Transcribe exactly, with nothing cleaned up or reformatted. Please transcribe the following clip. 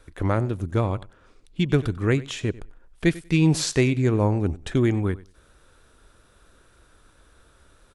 the command of the god, he built a great ship, fifteen stadia long and two in width.